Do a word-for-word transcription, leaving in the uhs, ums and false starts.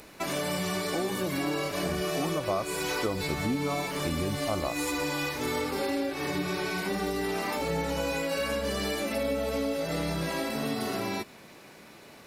Ohne Ruhe und ohne Rast stürmte Nina in den Palast.